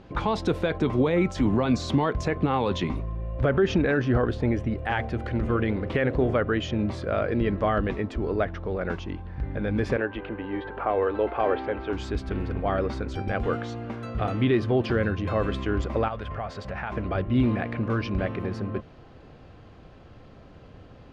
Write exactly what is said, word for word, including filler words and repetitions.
cost-effective way to run smart technology. Vibration energy harvesting is the act of converting mechanical vibrations uh, in the environment into electrical energy. And then this energy can be used to power low-power sensor systems and wireless sensor networks. Uh, Miday's Vulture energy harvesters allow this process to happen by being that conversion mechanism.